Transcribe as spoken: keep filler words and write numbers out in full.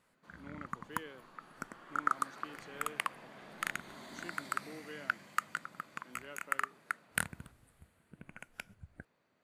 Nogle er på ferie, nogle har måske taget cyklen til gode vejr, men i hvert fald